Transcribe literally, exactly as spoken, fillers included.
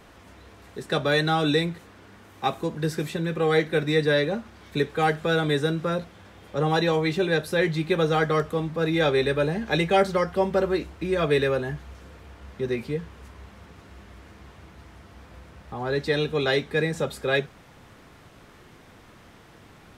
इसका bye now link आपको description में प्रोवाइड कर दिया जाएगा। फ्लिपकार्ट पर, अमेज़न पर और हमारी ऑफिशियल वेबसाइट जी के बाज़ार डॉट कॉम पर ये अवेलेबल है। अलीकार्ट्स डॉट कॉम पर भी ये अवेलेबल हैं। ये देखिए, हमारे चैनल को लाइक करें, सब्सक्राइब